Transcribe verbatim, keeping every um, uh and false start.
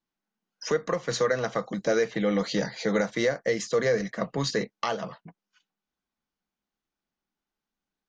Fue profesor en la Facultad de Filología, Geografía e Historia del Campus de Álava.